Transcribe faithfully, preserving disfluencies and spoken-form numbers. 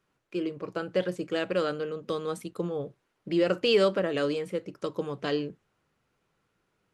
que lo importante es reciclar, pero dándole un tono así como divertido para la audiencia de TikTok como tal.